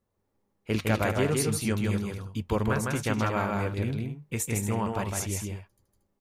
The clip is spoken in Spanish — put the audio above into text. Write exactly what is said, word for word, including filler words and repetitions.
El caballero sintió miedo, y por más que llamaba a Merlín, este no aparecía.